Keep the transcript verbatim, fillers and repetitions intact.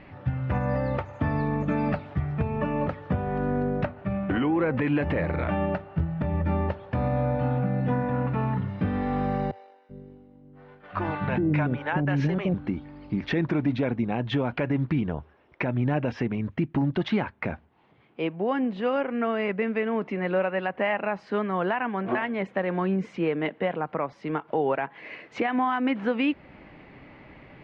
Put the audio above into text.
L'ora della Terra. Con Caminada Sementi, il centro di giardinaggio a Cadempino. caminadasementi punto c h. E buongiorno e benvenuti nell'ora della Terra, sono Lara Montagna e staremo insieme per la prossima ora. Siamo a Mezzovicco.